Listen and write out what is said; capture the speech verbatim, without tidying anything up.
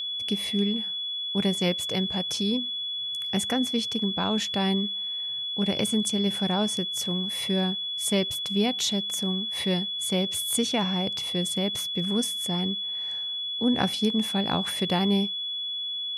Gefühl oder Selbstempathie als ganz wichtigen Baustein oder essentielle Voraussetzung für Selbstwertschätzung, für Selbstsicherheit, für Selbstbewusstsein und auf jeden Fall auch für deine